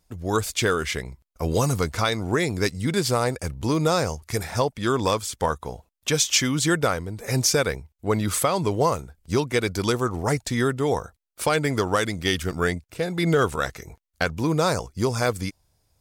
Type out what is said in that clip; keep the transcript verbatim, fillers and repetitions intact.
worth cherishing. A one-of-a-kind ring that you design at Blue Nile can help your love sparkle. Just choose your diamond and setting. When you've found the one, you'll get it delivered right to your door. Finding the right engagement ring can be nerve-wracking. At Blue Nile, you'll have the